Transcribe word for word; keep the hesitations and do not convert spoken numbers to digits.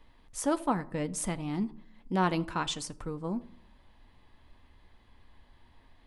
"So far, good," said Anne, nodding cautious approval.